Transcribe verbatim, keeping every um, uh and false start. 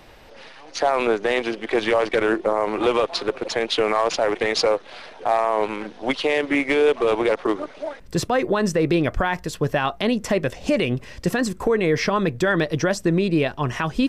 talent is dangerous because you always got to um, live up to the potential and all this type of thing. So um, we can be good, but we got to prove it. Despite Wednesday being a practice without any type of hitting, defensive coordinator Sean McDermott addressed the media on how he